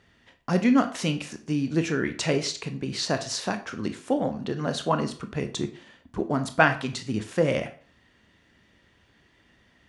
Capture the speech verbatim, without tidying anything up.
I do not think that the literary taste can be satisfactorily formed unless one is prepared to put one's back into the affair.